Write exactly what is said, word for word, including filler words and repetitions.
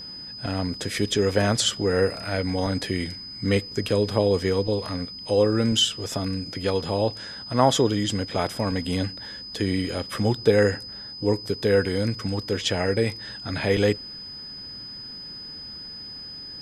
um, to future events where I'm willing to make the Guildhall available and all rooms within the Guildhall, and also to use my platform again to uh, promote their work that they're doing, promote their charity and highlight